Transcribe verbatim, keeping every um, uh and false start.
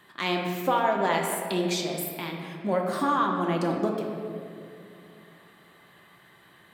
I am far less anxious and more calm when I don't look at